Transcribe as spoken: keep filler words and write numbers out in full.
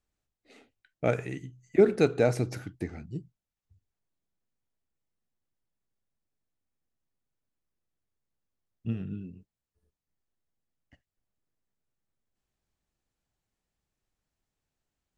あ、い夜だって朝作って感じ？うんうん。